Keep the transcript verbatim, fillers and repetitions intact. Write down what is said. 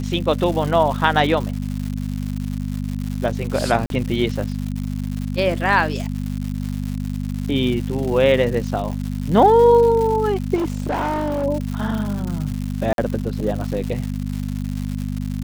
cinco tubos, no Hana Yome. Las cinco, las quintillizas. ¡Qué rabia! Y tú eres de Sao. ¡No! ¡Es de Sao! Ah, verde, entonces ya no sé qué.